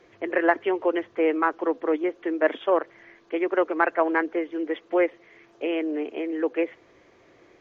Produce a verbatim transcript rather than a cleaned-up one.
en relación con este macroproyecto inversor, que yo creo que marca un antes y un después en, en lo que es